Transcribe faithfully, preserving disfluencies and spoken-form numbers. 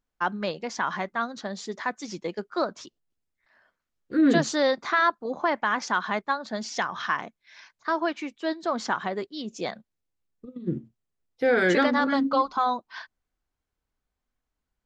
把每个小孩当成是他自己的一个个体，嗯，就是他不会把小孩当成小孩，他会去尊重小孩的意见，嗯，就是去跟他们让他们沟通。